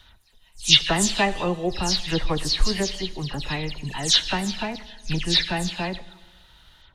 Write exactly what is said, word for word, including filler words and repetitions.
Die Steinzeit Europas wird heute zusätzlich unterteilt in Altsteinzeit, Mittelsteinzeit